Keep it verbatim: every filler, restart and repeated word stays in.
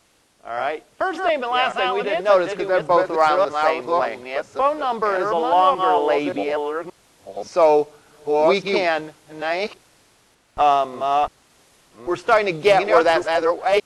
All right. First name and last yeah, name we didn't notice because they're both around the same length. The phone number is a longer label, so we can. Um, uh, we're starting to get where that's either way.